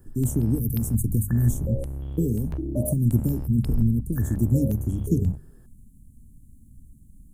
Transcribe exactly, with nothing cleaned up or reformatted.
issue a writ against him for defamation, or you come and debate them and put them in a place. You did neither because you couldn't.